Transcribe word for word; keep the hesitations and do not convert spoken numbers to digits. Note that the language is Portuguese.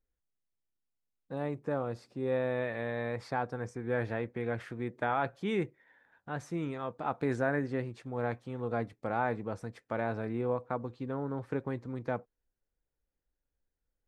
É, então, acho que é, é chato, né, você viajar e pegar chuva e tal. Aqui, assim, a- apesar, né, de a gente morar aqui em lugar de praia, de bastante praias ali, eu acabo que não, não frequento muita